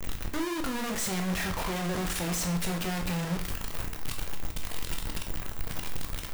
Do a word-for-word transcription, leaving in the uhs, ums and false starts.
Ermengarde examined her queer little face and figure again.